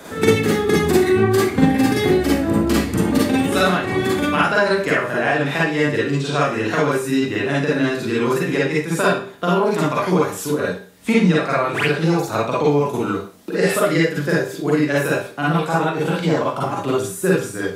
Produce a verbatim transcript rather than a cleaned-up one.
السلام عليكم. مع طائرة كيعرف العالم حاليا ديال الانتشار ديال الحواسيب ديال الانترنت وديال وسائل ديال الاتصال، ضروري كنطرحوا واحد السؤال: فين هي القاره الافريقيه وسط هذا التطور كله؟ الاحصائيات تبتات، وللاسف ان القاره الافريقيه باقا معطله بزاف بزاف.